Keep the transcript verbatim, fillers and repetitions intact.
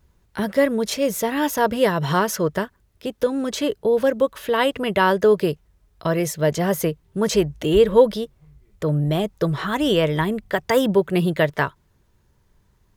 अगर मुझे ज़रा सा भी आभास होता कि तुम मुझे ओवरबुक फ्लाइट में डाल दोगे और इस वजह से मुझे देर होगी, तो मैं तुम्हारी एयरलाइन कतई बुक नहीं करता।